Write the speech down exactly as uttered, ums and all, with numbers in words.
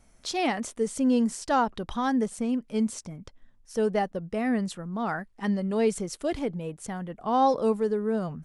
Chance the singing stopped upon the same instant, so that the Baron's remark and the noise his foot had made sounded all over the room.